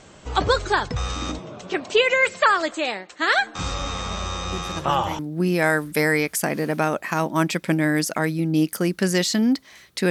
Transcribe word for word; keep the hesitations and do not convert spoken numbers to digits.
A book club. Computer solitaire, huh? Oh. We are very excited about how entrepreneurs are uniquely positioned to